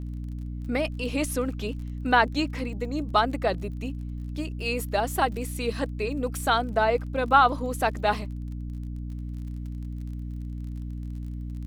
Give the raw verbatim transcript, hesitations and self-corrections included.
ਮੈਂ ਇਹ ਸੁਣ ਕੇ ਮੈਗੀ ਖ਼ਰੀਦਣੀ ਬੰਦ ਕਰ ਦਿੱਤੀ ਕੀ ਇਸ ਦਾ ਸਾਡੀ ਸਿਹਤ 'ਤੇ ਨੁਕਸਾਨਦਾਇਕ ਪ੍ਰਭਾਵ ਹੋ ਸਕਦਾ ਹੈ।